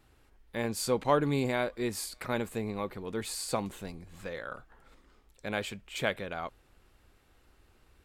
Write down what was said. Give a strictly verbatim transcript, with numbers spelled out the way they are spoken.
And so part of me ha- is kind of thinking, okay, well, there's something there, and I should check it out.